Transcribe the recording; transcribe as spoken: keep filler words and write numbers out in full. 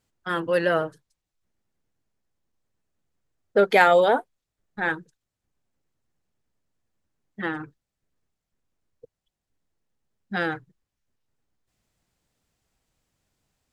हाँ बोलो। तो क्या हुआ? हाँ। हाँ। हाँ।